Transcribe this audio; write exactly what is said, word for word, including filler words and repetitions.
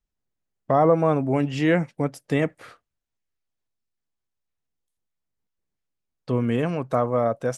Fala, mano, bom dia. Quanto tempo? Tô mesmo, tava até